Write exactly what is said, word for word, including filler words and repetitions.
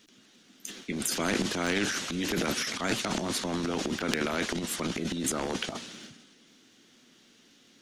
Im zweiten Teil spielte das Streicherensemble unter der Leitung von Eddie Sauter.